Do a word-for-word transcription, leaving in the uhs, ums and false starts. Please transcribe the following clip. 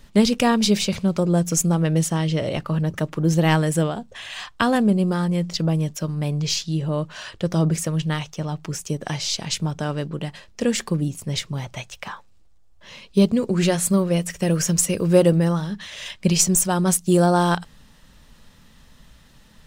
Neříkám, že všechno tohle, co jsem tam vymyslela, že jako hnedka půjdu zrealizovat, ale minimálně třeba něco menšího, do toho bych se možná chtěla pustit, až, až Mateovi bude trošku víc než moje teďka. Jednu úžasnou věc, kterou jsem si uvědomila, když jsem s váma sdílela